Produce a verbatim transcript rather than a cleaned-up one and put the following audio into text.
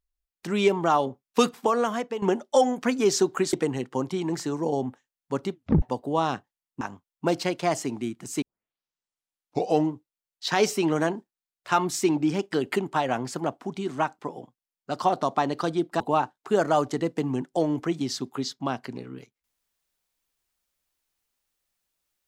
เตรียมเราฝึกฝนเราให้เป็นเหมือนองค์พระเยซูคริสต์เป็นเหตุผลที่หนังสือโรมบทที่บอกว่าไม่ใช่แค่สิ่งดีแต่สิ่งพระองค์ใช้สิ่งเหล่านั้นทำสิ่งดีให้เกิดขึ้นภายหลังสำหรับผู้ที่รักพระองค์และข้อต่อไปในข้อยี่สิบเก้าว่าเพื่อเราจะได้เป็นเหมือนองค์พระเยซูคริสต์มากขึ้นเรื่อย